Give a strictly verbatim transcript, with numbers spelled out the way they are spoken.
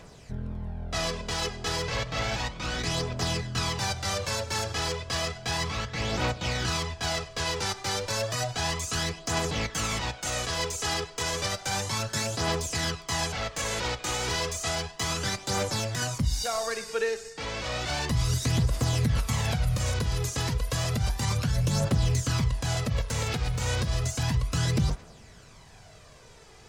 Y'all ready for this?